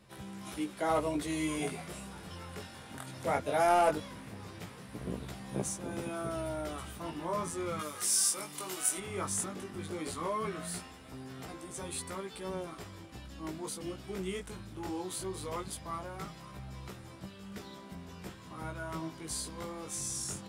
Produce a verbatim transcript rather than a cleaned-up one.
ficavam de, de quadrado. Essa é a famosa Santa Luzia, a Santa dos Dois Olhos. Diz a história que ela é uma moça muito bonita, doou os seus olhos para, para uma pessoa